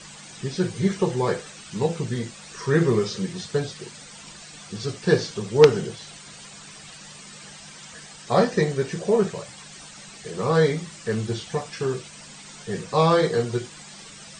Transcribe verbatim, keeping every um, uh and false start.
It's a gift of life, not to be frivolously dispensed with. It's a test of worthiness. I think that you qualify, and I am the structure, and I am the